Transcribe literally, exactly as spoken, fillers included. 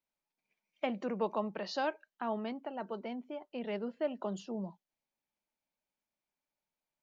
El turbocompresor aumenta la potencia y reduce el consumo.